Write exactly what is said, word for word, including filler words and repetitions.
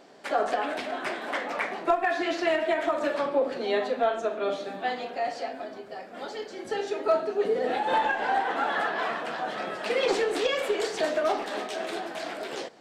Tata. Pokaż jeszcze, jak ja chodzę po kuchni, ja cię bardzo proszę. Pani Kasia chodzi tak, może ci coś ugotuję. Krysiu, zjedz jeszcze trochę.